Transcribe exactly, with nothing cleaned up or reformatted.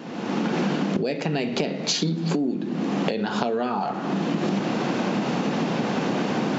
Where can I get cheap food in Harar?